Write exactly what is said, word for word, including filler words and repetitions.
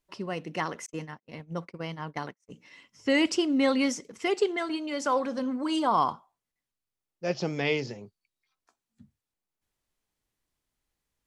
Milky Way, the galaxy, in our uh, Milky Way in our galaxy. thirty million, thirty million years older than we are. That's amazing.